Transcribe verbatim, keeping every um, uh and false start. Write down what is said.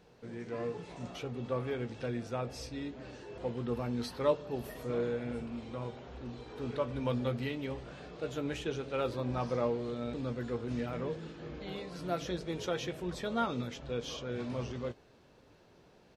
Mówili o przebudowie, rewitalizacji, pobudowaniu stropów, no, gruntownym odnowieniu. Także myślę, że teraz on nabrał nowego wymiaru i znacznie zwiększyła się funkcjonalność też możliwości.